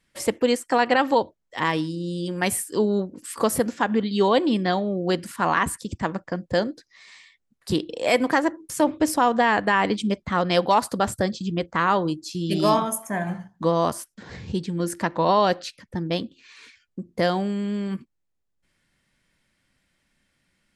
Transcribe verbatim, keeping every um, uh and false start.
ser por isso que ela gravou. Aí, mas o, ficou sendo o Fábio Lione, não o Edu Falaschi que estava cantando. Que, é, no caso, são pessoal da, da área de metal, né? Eu gosto bastante de metal e Você de... gosta? Gosto. E de música gótica também. Então,